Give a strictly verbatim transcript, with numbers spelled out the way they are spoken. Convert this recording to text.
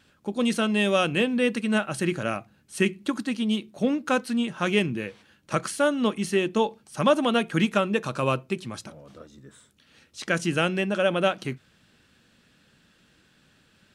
ここ にさんねんは年齢的な焦りから積極的に婚活に励んで、たくさんの異性とさまざまな距離感で関わってきました。大事です。しかし残念ながらまだ結